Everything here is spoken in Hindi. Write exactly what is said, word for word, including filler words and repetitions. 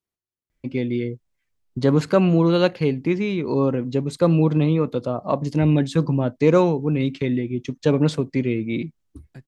के लिए। जब उसका मूड होता था खेलती थी, और जब उसका मूड नहीं होता था, अब जितना मर्जी से घुमाते रहो वो नहीं खेलेगी, चुपचाप अपना सोती रहेगी।